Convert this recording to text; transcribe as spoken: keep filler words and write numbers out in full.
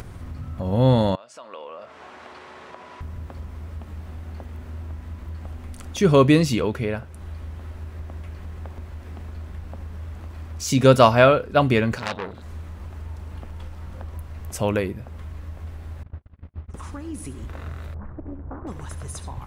哦，上楼了。去河边洗 OK 啦。洗个澡还要让别人 cover， 超累的。Crazy. Follow us this far.